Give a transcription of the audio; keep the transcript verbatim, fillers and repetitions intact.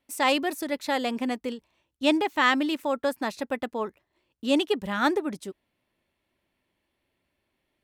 Cyber സുരക്ഷാ ലംഘനത്തിൽ എൻറെ family photos നഷ്ടപ്പെട്ടപ്പോൾ എനിക്ക് ഭ്രാന്ത് പിടിച്ചു.